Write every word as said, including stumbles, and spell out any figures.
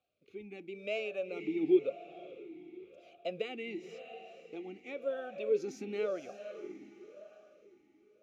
between Rabbi Meir and Rabbi Yehuda. And that is that whenever there is a scenario